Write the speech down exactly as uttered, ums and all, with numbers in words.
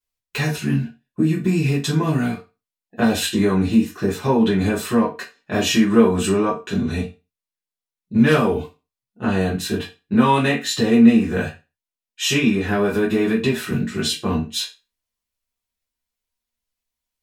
"Catherine, will you be here tomorrow?" asked young Heathcliff, holding her frock as she rose reluctantly. "No," I answered, "nor next day neither." She, however, gave a different response.